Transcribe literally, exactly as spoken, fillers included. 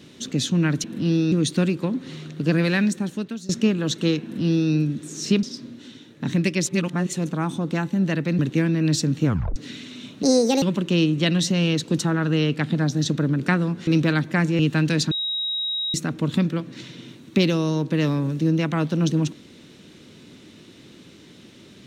que es un archivo histórico. Lo que revelan estas fotos es que los que mmm, siempre, la gente que es el trabajo que hacen, de repente convirtieron en esencial. Y yo digo porque ya no se escucha hablar de cajeras de supermercado, limpiar las calles y tanto de sanitaristas, por ejemplo, pero, pero de un día para otro nos dimos